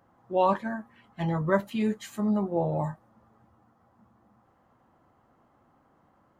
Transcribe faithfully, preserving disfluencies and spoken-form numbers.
water, and a refuge from the war.